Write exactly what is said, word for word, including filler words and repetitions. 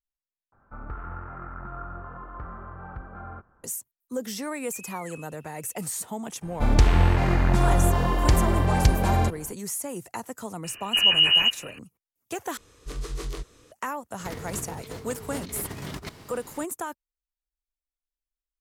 Luxurious Italian leather bags, and so much more. Plus, Quince only works with factories that use safe, ethical, and responsible manufacturing. Get the out the high price tag with Quince. Go to quince dot com.